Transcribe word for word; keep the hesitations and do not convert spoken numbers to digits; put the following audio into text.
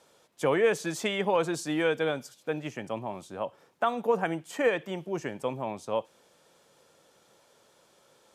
九月十七或者是十一月这个登记选总统的时候，当郭台铭确定不选总统的时候。